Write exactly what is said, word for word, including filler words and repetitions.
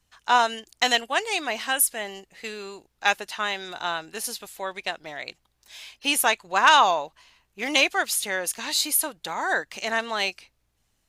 Um, and then one day my husband, who at the time, um, this is before we got married, he's like, "Wow, your neighbor upstairs, gosh, she's so dark." And I'm like,